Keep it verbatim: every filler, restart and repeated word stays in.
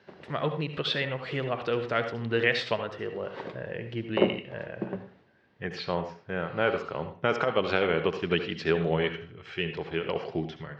maar ook niet per se nog heel hard overtuigd om de rest van het hele uh, Ghibli... Uh, Interessant, ja, nee, dat kan. Nou, het kan wel eens hebben dat je, dat je iets heel mooi vindt of, heel, of goed, maar